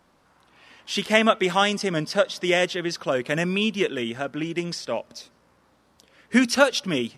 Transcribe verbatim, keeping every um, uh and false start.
She came up behind him and touched the edge of his cloak, and immediately her bleeding stopped. "Who touched me?"